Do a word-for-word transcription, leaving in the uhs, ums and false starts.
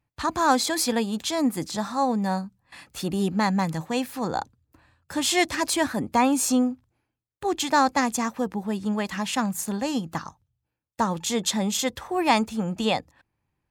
跑跑休息了一阵子之后呢，体力慢慢的恢复了。可是他却很担心，不知道大家会不会因为他上次累倒，导致城市突然停电，